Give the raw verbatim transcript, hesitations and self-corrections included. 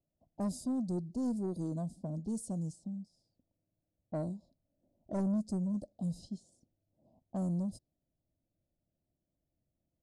afin de dévorer l'enfant dès sa naissance. Or, elle mit au monde un fils, un enfant.